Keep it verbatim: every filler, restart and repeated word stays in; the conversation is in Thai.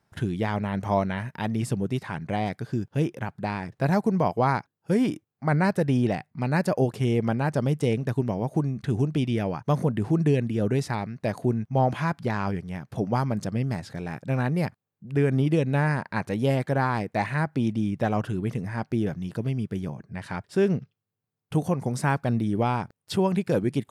หรือยาวนานพอนะอันนี้สมมติฐานแรกก็คือเฮ้ยรับได้แต่ถ้าคุณบอกว่าเฮ้ยมันน่าจะดีแหละมันน่าจะโอเคมันน่าจะไม่เจ๊งแต่คุณบอกว่าคุณถือหุ้นปีเดียวอ่ะบางคนถือหุ้นเดือนเดียวด้วยซ้ำแต่คุณมองภาพยาวอย่างเงี้ยผมว่ามันจะไม่แมทช์กันแล้วดังนั้นเนี่ยเดือนนี้เดือนหน้าอาจจะแย่ก็ได้แต่ห้าปีดีแต่เราถือไปถึงห้าปีแบบนี้ก็ไม่มีประโยชน์นะครับซึ่งทุกคนคงทราบกันดีว่าช่วงที่เกิดวิกฤต